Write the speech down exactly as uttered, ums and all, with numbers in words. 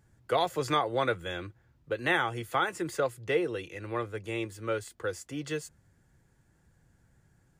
Golf was not one of them, but now he finds himself daily in one of the game's most prestigious